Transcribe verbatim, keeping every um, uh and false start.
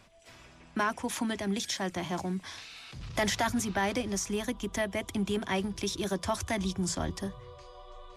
Marco fummelt am Lichtschalter herum. Dann starren sie beide in das leere Gitterbett, in dem eigentlich ihre Tochter liegen sollte.